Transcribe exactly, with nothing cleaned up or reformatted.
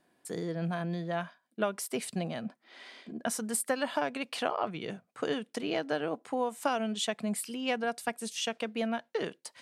i den här nya lagstiftningen. Alltså det ställer högre krav ju på utredare och på förundersökningsledare att faktiskt försöka bena ut